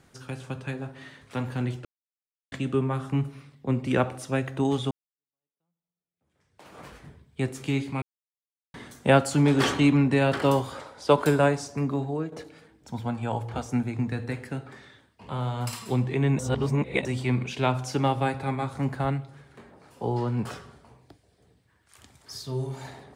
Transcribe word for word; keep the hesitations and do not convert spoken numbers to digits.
Kreisverteiler. Dann kann ich Triebe machen und die Abzweigdose. Jetzt gehe ich mal. Er hat zu mir geschrieben, der hat auch Sockelleisten geholt. Jetzt muss man hier aufpassen wegen der Decke. Äh, und innen, dass ich im Schlafzimmer weitermachen kann. Und so.